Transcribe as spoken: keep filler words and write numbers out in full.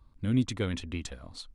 No need to go into details.